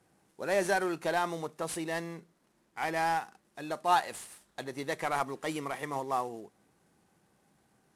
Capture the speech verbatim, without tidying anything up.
ولا يزال الكلام متصلا على اللطائف التي ذكرها ابن القيم رحمه الله